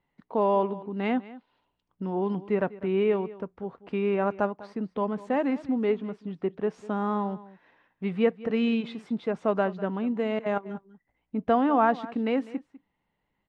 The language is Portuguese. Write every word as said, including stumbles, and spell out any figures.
psicólogo, né? No, no terapeuta, porque ela estava com sintomas seríssimos mesmo, assim, de depressão, vivia triste, sentia saudade da mãe dela. Então, eu acho que nesse